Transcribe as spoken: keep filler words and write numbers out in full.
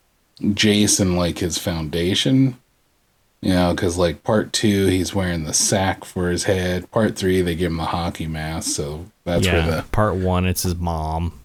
Jason, like, his foundation. You know, because, like, part two, he's wearing the sack for his head. Part three, they give him the hockey mask, so that's yeah, where the... Part one, it's his mom.